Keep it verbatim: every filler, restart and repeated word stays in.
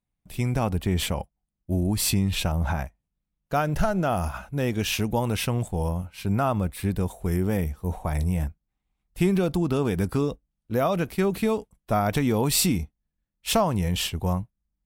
听到的这首《无心伤害》，感叹呐，那个时光的生活是那么值得回味和怀念。听着杜德伟的歌，聊着 Q Q， 打着游戏，少年时光。